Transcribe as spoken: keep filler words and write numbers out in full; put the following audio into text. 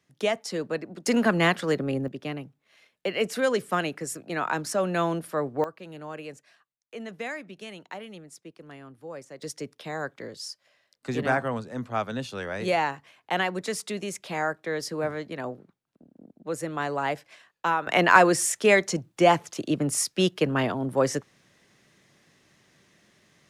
get to, but it didn't come naturally to me in the beginning. It, it's really funny because, you know, I'm so known for working in audience. In the very beginning, I didn't even speak in my own voice. I just did characters. Because you your know? background was improv initially, right? Yeah. And I would just do these characters, whoever, you know, was in my life. Um, and I was scared to death to even speak in my own voice.